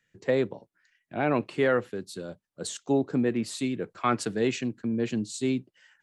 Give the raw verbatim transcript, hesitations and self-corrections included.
the table. And I don't care if it's a, a school committee seat, a conservation commission seat,